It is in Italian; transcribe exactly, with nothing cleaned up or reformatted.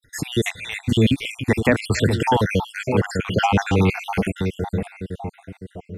di, di, del terzo settore,